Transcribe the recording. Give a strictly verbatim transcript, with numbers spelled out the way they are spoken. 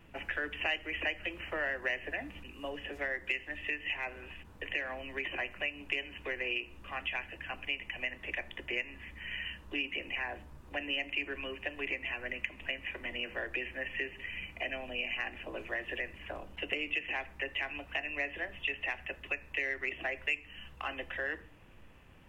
of curbside recycling for our residents. Most of our businesses have their own recycling bins where they contract a company to come in and pick up the bins. We didn't have, when the M D removed them, we didn't have any complaints from any of our businesses and only a handful of residents. So, so they just have, the Town of McLennan residents just have to put their recycling on the curb